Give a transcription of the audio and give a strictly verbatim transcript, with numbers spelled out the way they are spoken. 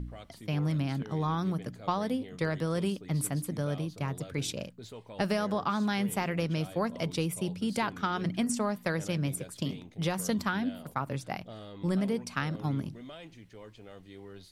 A family man, along with the quality, durability, and sensibility dads appreciate. Available online Saturday, May fourth at j c p dot com and in-store Thursday, May sixteenth, just in time for Father's Day. Limited time only. Remind you, George, and our viewers